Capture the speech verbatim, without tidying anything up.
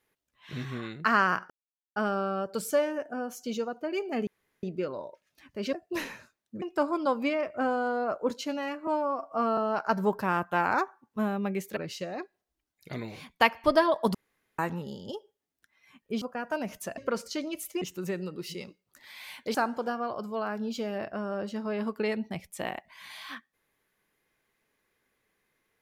Mm-hmm. A uh, to se uh, stěžovateli nelíbilo. Takže toho nově uh, určeného uh, advokáta, uh, magistra Reše, ano. tak podal odvolání, že advokáta nechce. Prostřednictví, když to zjednoduším. Takže sám podával odvolání, že, uh, že ho jeho klient nechce.